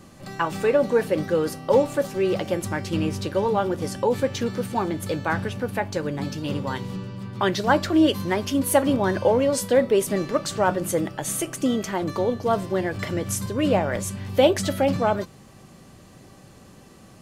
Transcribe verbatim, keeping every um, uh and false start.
Alfredo Griffin goes zero for three against Martinez to go along with his zero for two performance in Barker's Perfecto in nineteen eighty-one. On July twenty-eighth, nineteen seventy-one, Orioles third baseman Brooks Robinson, a sixteen-time Gold Glove winner, commits three errors, thanks to Frank Robinson.